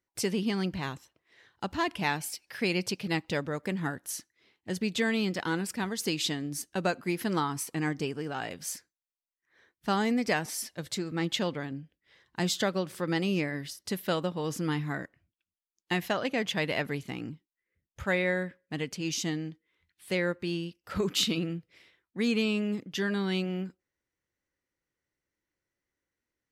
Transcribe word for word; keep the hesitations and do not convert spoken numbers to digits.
to The Healing Path, a podcast created to connect our broken hearts as we journey into honest conversations about grief and loss in our daily lives. Following the deaths of two of my children, I struggled for many years to fill the holes in my heart. I felt like I tried everything: prayer, meditation, therapy, coaching, reading, journaling.